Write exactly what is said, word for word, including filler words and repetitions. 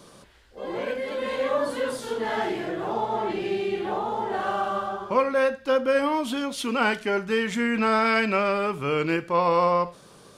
Olette beonzur sunakel dejunain venez pas.